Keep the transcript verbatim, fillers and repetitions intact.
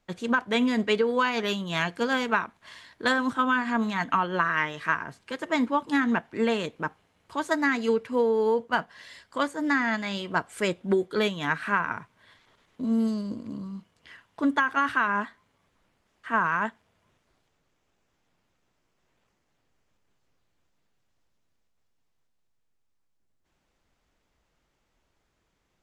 แต่ที่แบบได้เงินไปด้วยอะไรอย่างเงี้ยก็เลยแบบเริ่มเข้ามาทำงานออนไลน์ค่ะก็จะเป็นพวกงานแบบเรทแบบโฆษณา ยูทูบ แบบโฆษณาในแบบเฟซบุ๊กอะไรอย่างเงี้ยค่ะอืมคุณตักล่ะคะค่ะ